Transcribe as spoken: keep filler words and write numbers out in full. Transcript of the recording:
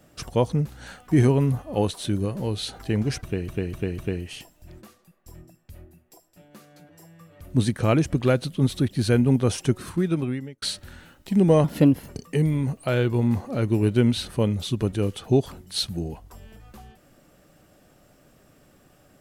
gesprochen. Wir hören Auszüge aus dem Gespräch. Musikalisch begleitet uns durch die Sendung das Stück Freedom Remix, die Nummer fünf im Album Algorithms von Superdirt hoch zwei.